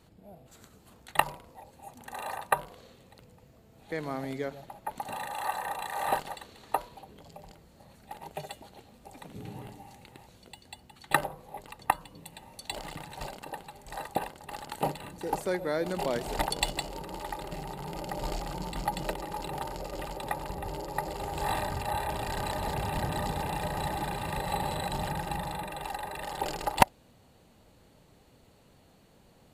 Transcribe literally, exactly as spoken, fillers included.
Okay, Mommy, you go. So it's like riding a bicycle.